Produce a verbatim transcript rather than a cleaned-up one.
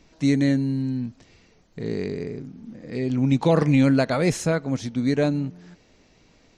tienen eh, el unicornio en la cabeza, como si tuvieran